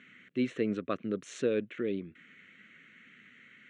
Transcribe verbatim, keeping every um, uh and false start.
These things are but an absurd dream.